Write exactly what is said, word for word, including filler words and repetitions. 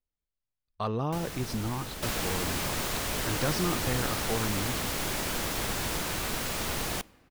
Allah is not a foreign God and does not bear a foreign name.